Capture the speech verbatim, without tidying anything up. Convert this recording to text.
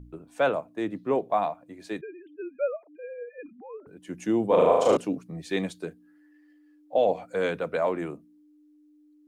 falder. Det er de blå bar, I kan se. tyve tyve var tolv tusind i seneste år, øh, der blev aflivet.